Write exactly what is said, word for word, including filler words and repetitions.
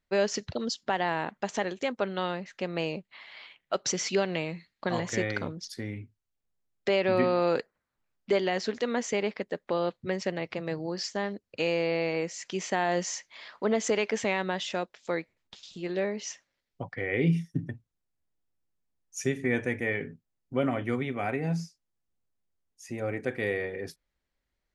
Veo sitcoms para pasar el tiempo, no es que me obsesione con las Ok, sitcoms. sí. Yo- Pero de las últimas series que te puedo mencionar que me gustan es quizás una serie que se llama Shop for Killers. ok. Sí, fíjate que, bueno, yo vi varias. Sí, ahorita que